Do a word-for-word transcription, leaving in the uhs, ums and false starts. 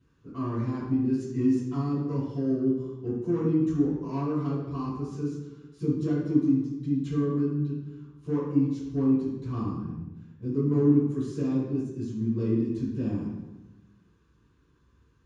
Our happiness is, on the whole, according to our hypothesis, subjectively determined for each point of time, and the motive for sadness is related to that.